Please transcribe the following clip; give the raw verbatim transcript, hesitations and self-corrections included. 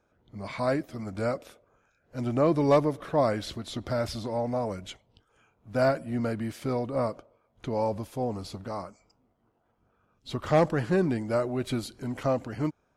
and the height and the depth, and to know the love of Christ which surpasses all knowledge, that you may be filled up to all the fullness of God. So comprehending that which is incomprehensible